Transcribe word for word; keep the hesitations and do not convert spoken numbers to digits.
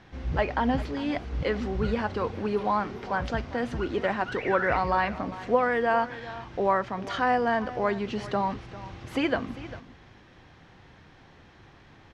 Like honestly, if we have to, we want plants like this, we either have to order online from Florida or from Thailand, or you just don't see them.